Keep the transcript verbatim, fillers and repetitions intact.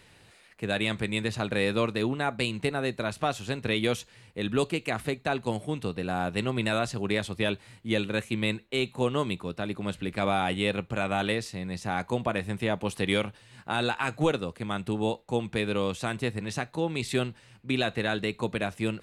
Quedarían pendientes alrededor de una veintena de traspasos, entre ellos el bloque que afecta al conjunto de la denominada Seguridad Social y el régimen económico, tal y como explicaba ayer Pradales en esa comparecencia posterior al acuerdo que mantuvo con Pedro Sánchez en esa comisión bilateral de cooperación